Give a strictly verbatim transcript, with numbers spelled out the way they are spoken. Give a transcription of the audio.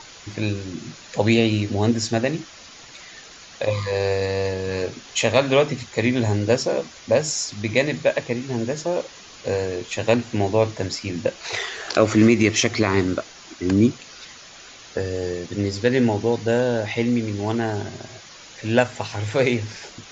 في الطبيعي مهندس مدني. آه، شغال دلوقتي في كارير الهندسة، بس بجانب بقى كارير الهندسة آه، شغال في موضوع التمثيل ده أو في الميديا بشكل عام بقى، فاهمني؟ آه، بالنسبة لي الموضوع ده حلمي من وأنا في اللفة حرفيا.